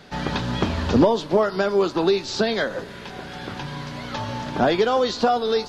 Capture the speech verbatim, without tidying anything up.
The most important member was the lead singer. Now, you can always tell the lead